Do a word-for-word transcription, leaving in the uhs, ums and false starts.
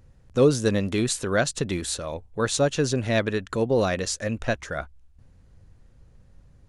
Those that induced the rest to do so were such as inhabited Gobolitis and Petra.